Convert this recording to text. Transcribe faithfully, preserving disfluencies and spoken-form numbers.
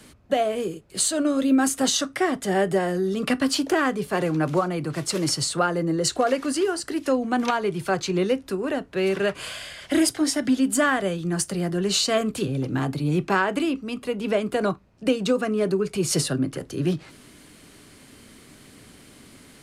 Beh, sono rimasta scioccata dall'incapacità di fare una buona educazione sessuale nelle scuole, così ho scritto un manuale di facile lettura per responsabilizzare i nostri adolescenti e le madri e i padri mentre diventano dei giovani adulti sessualmente attivi.